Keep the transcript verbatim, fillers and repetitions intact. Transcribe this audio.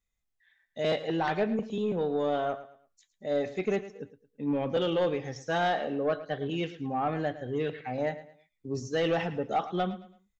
آه، اللي عجبني فيه هو آه، فكرة المعضلة اللي هو بيحسها، اللي هو التغيير في المعاملة، تغيير الحياة، وإزاي الواحد بيتأقلم